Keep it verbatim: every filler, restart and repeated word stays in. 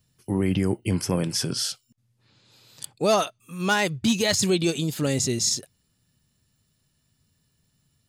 radio influences? Well, my biggest radio influences